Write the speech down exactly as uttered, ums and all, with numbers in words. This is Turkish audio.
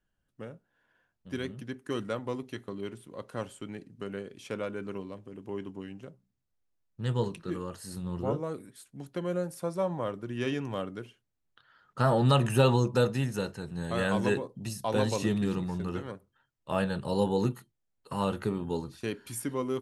Hı Direkt hı. gidip gölden balık yakalıyoruz. Akarsu ne, böyle şelaleleri olan böyle boylu boyunca. Ne balıkları Gidi var sizin orada? Vallahi muhtemelen sazan vardır, yayın vardır. Kanka onlar güzel balıklar değil zaten ya. Ha, Genelde alaba, biz ben hiç alabalık yemiyorum yiyeceksin değil onları. mi? Aynen alabalık harika bir balık. Şey pisi balığı